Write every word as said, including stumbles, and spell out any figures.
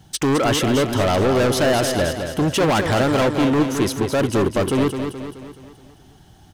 store आशिल्लो थळावो वेवसाय आसल्यार तुमच्या वाठारांत रावपी लोक फेसबुकार जोडपाचो